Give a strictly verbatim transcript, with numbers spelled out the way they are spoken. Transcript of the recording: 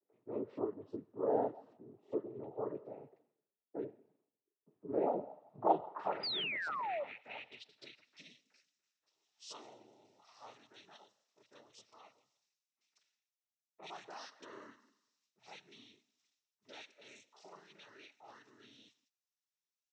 no shortness of breath, and certainly no heart attack. Right? Well, about crying or something like that just to take a peek. So, how did they know that there was a problem? Well, my doctor had me get a coronary artery